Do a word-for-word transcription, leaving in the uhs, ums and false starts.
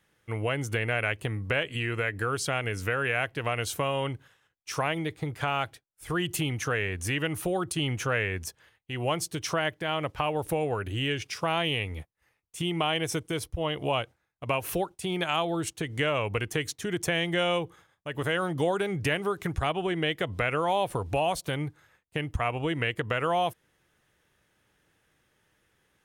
on Wednesday night, I can bet you that Gerson is very active on his phone, trying to concoct three-team trades, even four-team trades. He wants to track down a power forward. He is trying. T-minus at this point, what? About fourteen hours to go, but it takes two to tango. Like with Aaron Gordon, Denver can probably make a better offer. Boston can probably make a better offer.